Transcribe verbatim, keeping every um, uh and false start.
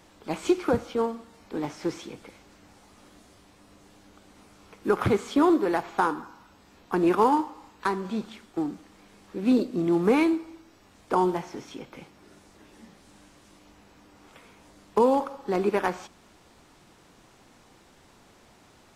la situation de la société. L'oppression de la femme en Iran indique une vie inhumaine dans la société. Or, la libération